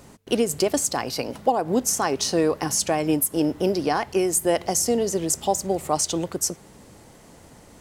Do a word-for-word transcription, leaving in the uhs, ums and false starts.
It is devastating. What I would say to Australians in India is that as soon as it is possible for us to look at